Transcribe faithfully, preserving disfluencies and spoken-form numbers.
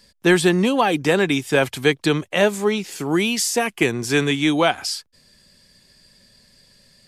There's a new identity theft victim every three seconds in the U S